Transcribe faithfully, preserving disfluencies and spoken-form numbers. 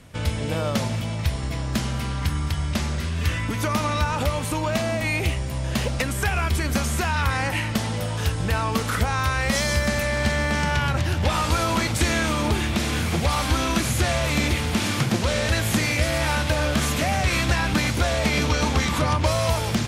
No. We thrown all our hopes away and set our dreams aside. Now we're crying. What will we do? What will we say when it's the end of this game that we play? Will we crumble?